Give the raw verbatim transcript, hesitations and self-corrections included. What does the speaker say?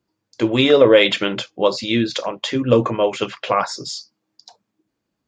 The wheel arrangement was used on two locomotive classes.